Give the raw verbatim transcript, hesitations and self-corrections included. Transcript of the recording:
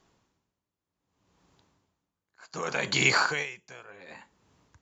кто такие хейтеры